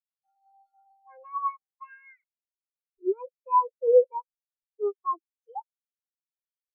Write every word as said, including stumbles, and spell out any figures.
전화왔다. 전화했을 때 똑같지?